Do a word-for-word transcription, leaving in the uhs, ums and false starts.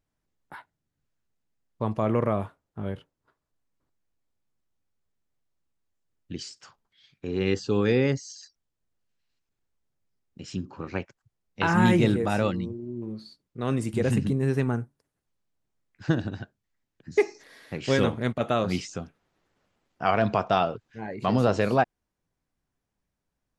Juan Pablo Raba. A ver. Listo. Eso es, es incorrecto. Es Ay, Miguel Baroni. Jesús. No, ni siquiera sé quién es ese man. Bueno, Eso, empatados. listo. Ahora empatado. Ay, Vamos a Jesús. hacerla